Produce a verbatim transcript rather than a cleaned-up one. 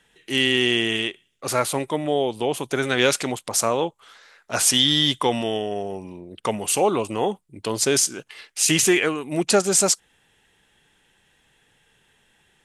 Y, o sea, son como dos o tres navidades que hemos pasado así como, como solos, ¿no? Entonces, sí, sí, eh, muchas de esas